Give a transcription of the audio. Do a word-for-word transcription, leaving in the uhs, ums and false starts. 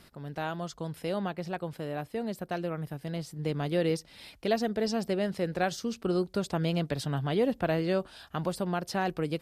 Comentábamos con CEOMA, que es la Confederación Estatal de Organizaciones de Mayores, que las empresas deben centrar sus productos también en personas mayores. Para ello han puesto en marcha el proyecto